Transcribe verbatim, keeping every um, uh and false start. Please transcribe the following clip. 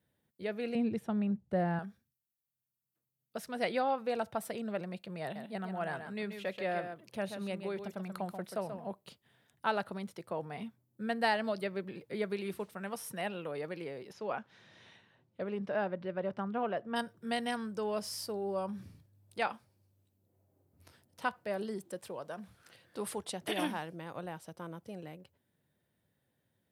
Jag vill liksom inte... Vad ska man säga? Jag har velat passa in väldigt mycket mer genom, genom åren. åren. Nu, nu försöker jag kanske, kanske mer gå utanför, utanför min comfort zone. Och alla kommer inte tycka om mig. Men däremot, jag vill, jag vill ju fortfarande vara snäll. Och jag vill ju så... Jag vill inte överdriva det åt andra hållet. Men, men ändå så... Ja. Tappar jag lite tråden. Då fortsätter jag här med att läsa ett annat inlägg.